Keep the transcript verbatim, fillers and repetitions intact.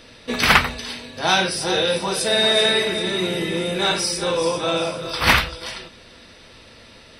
درس حسین است و